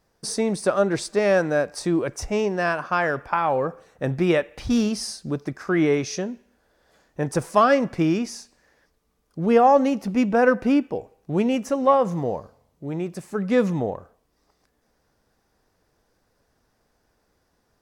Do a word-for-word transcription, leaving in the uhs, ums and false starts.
seems to understand that to attain that higher power and be at peace with the creation, and to find peace, we all need to be better people. We need to love more. We need to forgive more.